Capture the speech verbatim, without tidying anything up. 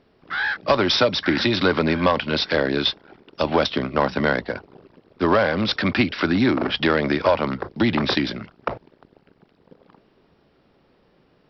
Other subspecies live in the mountainous areas of western North America. The rams compete for the ewes during the autumn breeding season.